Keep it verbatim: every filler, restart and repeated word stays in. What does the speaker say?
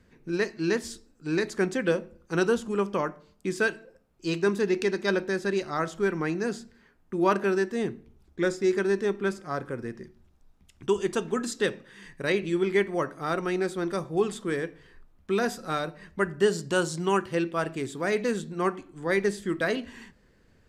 Let, let's let's consider another school of thought कि sir एकदम से देख के तो क्या लगता है सर ये are square minus two are कर देते हैं प्लस ए कर देते हैं प्लस आर कर देते हैं. तो it's a good step, right. You will get what are minus one का whole square plus r, but this does not help our case. Why it is not, why it is futile?